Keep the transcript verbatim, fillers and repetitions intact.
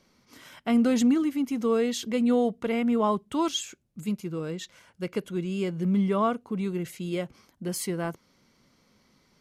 Em dois mil e vinte e dois, ganhou o Prémio Autores vinte e dois da categoria de Melhor Coreografia da Sociedade.